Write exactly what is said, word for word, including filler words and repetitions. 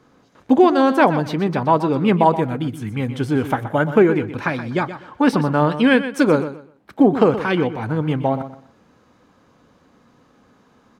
不过呢，在我们前面讲到这个面包店的例子里面，就是反观会有点不太一样。为什么呢？因为这个顾客他有把那个面包